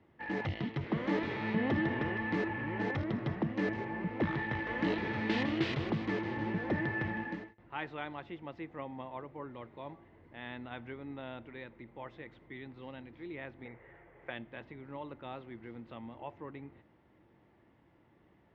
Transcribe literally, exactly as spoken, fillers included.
Hi, so I'm Ashish Masi from uh, Autopole dot com, and I've driven uh, today at the Porsche Experience Zone, and it really has been fantastic. We've driven all the cars, we've driven some uh, off-roading.